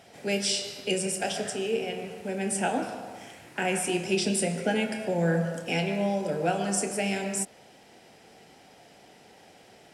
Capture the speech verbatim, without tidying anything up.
which is a specialty in women's health. I see patients in clinic for annual or wellness exams.